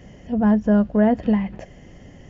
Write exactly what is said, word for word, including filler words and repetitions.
was a great lad.